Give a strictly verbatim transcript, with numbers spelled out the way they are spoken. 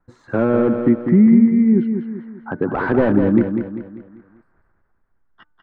اسهل بكتير، هتبقى حاجه جميله.